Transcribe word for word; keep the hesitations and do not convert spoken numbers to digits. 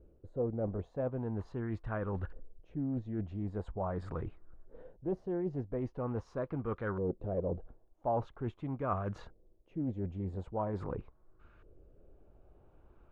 episode number seven in the series titled Choose Your Jesus Wisely. This series is based on the second book I wrote titled False Christian Gods, Choose Your Jesus Wisely.